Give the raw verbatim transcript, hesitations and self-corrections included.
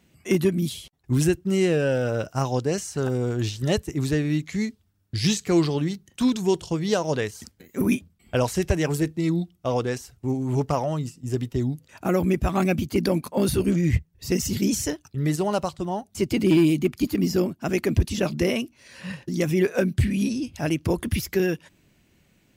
et demi. Vous êtes née euh, à Rodez, euh, Ginette, et vous avez vécu jusqu'à aujourd'hui toute votre vie à Rodez. Oui. Alors, c'est-à-dire, vous êtes née où à Rodez ? vos, vos parents, ils, ils habitaient où ? Alors, mes parents habitaient donc onze rue Saint-Cyrus. Une maison, un appartement ? C'était des, des petites maisons avec un petit jardin. Il y avait un puits à l'époque, puisque